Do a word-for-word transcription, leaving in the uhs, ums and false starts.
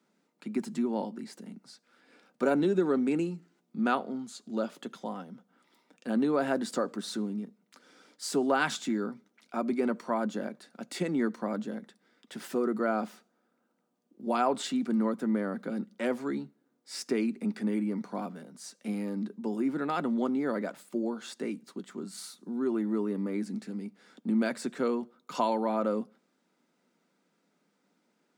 could get to do all these things. But I knew there were many mountains left to climb, and I knew I had to start pursuing it. So last year, I began a project, a ten-year project, to photograph wild sheep in North America in every state and Canadian province. And believe it or not, in one year, I got four states, which was really, really amazing to me. New Mexico, Colorado,